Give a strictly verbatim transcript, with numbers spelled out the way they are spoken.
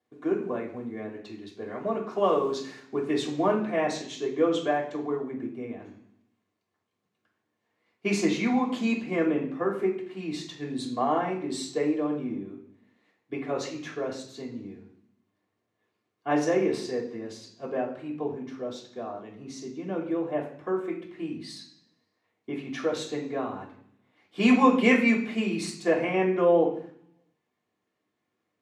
a good way when your attitude is better. I want to close with this one passage that goes back to where we began. He says, you will keep him in perfect peace whose mind is stayed on you because he trusts in you. Isaiah said this about people who trust God. And he said, you know, you'll have perfect peace if you trust in God. He will give you peace to handle